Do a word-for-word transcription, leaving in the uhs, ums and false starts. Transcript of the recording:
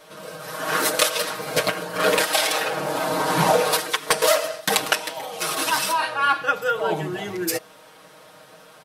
Like a real